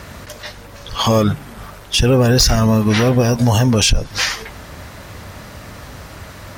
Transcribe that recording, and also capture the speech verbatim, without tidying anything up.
حال چرا برای سرمایه‌گذار باید مهم باشد؟